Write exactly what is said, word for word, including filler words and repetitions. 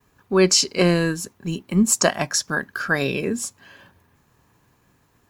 which is the Insta expert craze.